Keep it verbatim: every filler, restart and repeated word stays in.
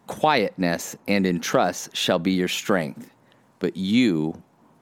quietness and in trust shall be your strength, but you